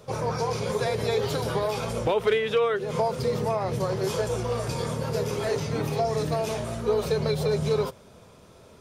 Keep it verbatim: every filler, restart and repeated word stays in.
These eighty-eight too, bro. Both of these yours? Yeah, both these mine right here. Got the H P floaters on them. You know what I'm saying? Make sure they get them.